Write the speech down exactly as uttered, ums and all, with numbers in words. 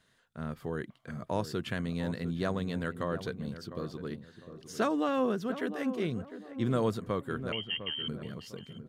uh, for uh, also chiming in and yelling in their cards at me, supposedly. Solo is what you're thinking, even though it wasn't poker. That wasn't poker movie I was thinking.